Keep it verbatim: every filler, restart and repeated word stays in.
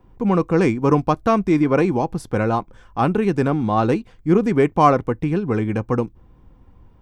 மனுக்களை வரும் பத்தாம் தேதி வரை வாபஸ் பெறலாம். அன்றைய தினம் மாலை இறுதி வேட்பாளர் பட்டியல் வெளியிடப்படும்.